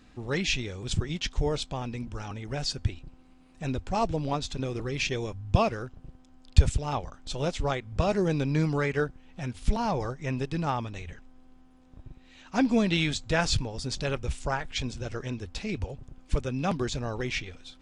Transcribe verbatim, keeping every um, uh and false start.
ratios for each corresponding brownie recipe. And the problem wants to know the ratio of butter to flour. So let's write butter in the numerator and flour in the denominator. I'm going to use decimals instead of the fractions that are in the table for the numbers in our ratios.